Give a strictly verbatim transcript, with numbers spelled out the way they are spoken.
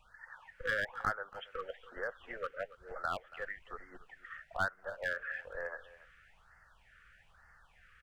على المستوى السياسي والامني والعسكري تريد ان